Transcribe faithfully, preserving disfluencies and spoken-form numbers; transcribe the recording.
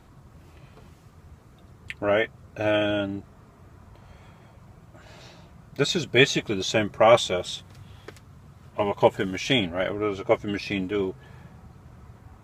right? And this is basically the same process of a coffee machine, right? What does a coffee machine do?